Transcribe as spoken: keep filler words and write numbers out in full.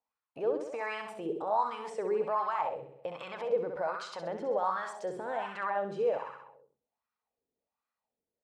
You'll experience the all-new Cerebral Way, an innovative approach to mental wellness designed around you.